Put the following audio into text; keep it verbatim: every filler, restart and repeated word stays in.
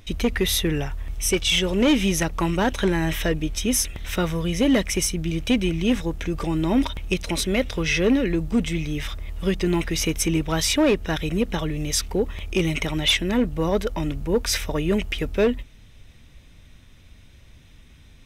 que cela. Cette journée vise à combattre l'analphabétisme, favoriser l'accessibilité des livres au plus grand nombre et transmettre aux jeunes le goût du livre. Retenons que cette célébration est parrainée par l'UNESCO et l'International Board on Books for Young People.